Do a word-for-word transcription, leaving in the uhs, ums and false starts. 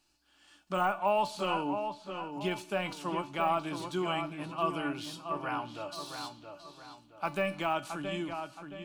But I also, but I also give thanks for what God is doing in others around us. I thank God for you.